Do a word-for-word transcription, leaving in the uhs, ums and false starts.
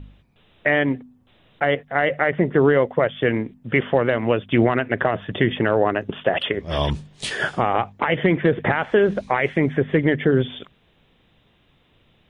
And I, I, I think the real question before them was, do you want it in the Constitution or want it in statute? Um, uh, I think this passes. I think the signatures